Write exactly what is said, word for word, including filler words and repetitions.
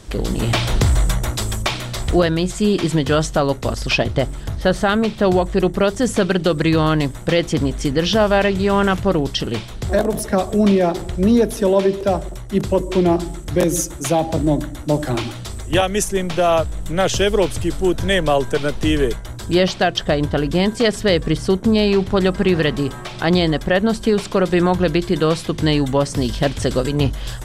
unije. U emisiji između ostalog poslušajte. Sa samita u okviru procesa Brdo-Brioni predsjednici država regiona poručili: Evropska unija nije cjelovita i potpuna bez Zapadnog Balkana. Ja mislim da naš evropski put nema alternative. Vještačka inteligencija sve je prisutnije i u poljoprivredi, a njene prednosti uskoro bi mogle biti dostupne i u Bosni i Hercegovini.